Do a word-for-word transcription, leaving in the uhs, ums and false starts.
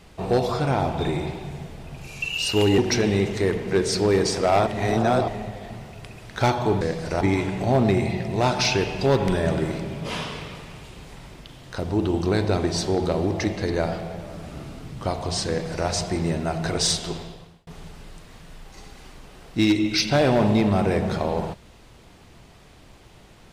ohrabri svoje učenike pred svoje sratnje, kako bi oni lakše podneli kad budu gledali svoga učitelja kako se raspinje na krstu. I šta je on njima rekao?